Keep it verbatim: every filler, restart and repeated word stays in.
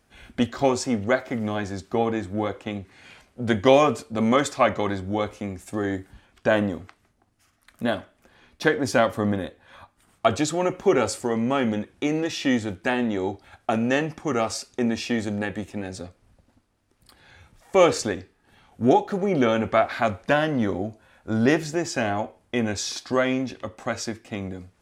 because he recognizes God is working, the God, the Most High God is working through Daniel. Now, check this out for a minute. I just want to put us for a moment in the shoes of Daniel and then put us in the shoes of Nebuchadnezzar. Firstly, what can we learn about how Daniel lives this out in a strange, oppressive kingdom?